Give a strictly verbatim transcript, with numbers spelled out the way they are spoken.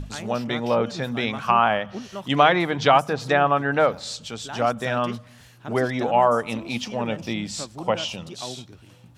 one being low, ten being high. You might even jot this down on your notes. Just jot down where you are in each one of these questions.